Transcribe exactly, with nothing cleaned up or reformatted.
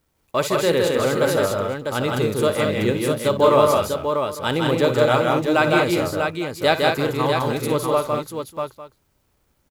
अशें तें रेस्टॉरंट आसा आनी थंयचो एम्बियन्स सुद्दां बरो आसा आनी म्हज्या घराक खूब लागीं आसा त्या खातीर हांव थंयच वचपाक